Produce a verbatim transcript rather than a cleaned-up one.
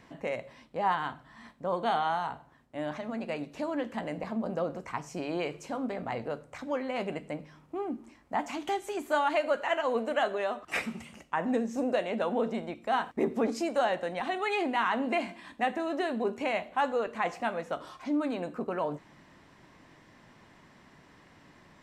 야, 너가 할머니가 이태원을 타는데 한번 너도 다시 체험배 말고 타볼래? 그랬더니 음, 나 잘 탈 수 있어 하고 따라오더라고요. 근데 앉는 순간에 넘어지니까 몇 번 시도하더니 할머니 나 안 돼, 나 도저히 못해 하고 다시 가면서 할머니는 그걸